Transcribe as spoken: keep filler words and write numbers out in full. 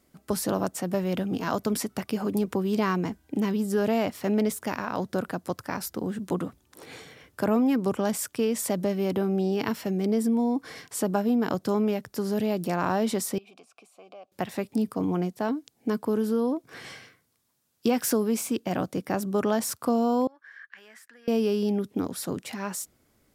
posilovat sebevědomí a o tom si taky hodně povídáme. Navíc Zora je feministka a autorka podcastu Už budu. Kromě burlesky, sebevědomí a feminismu se bavíme o tom, jak to Zoria dělá, že se jí vždycky sejde perfektní komunita na kurzu, jak souvisí erotika s burleskou a jestli je její nutnou součástí.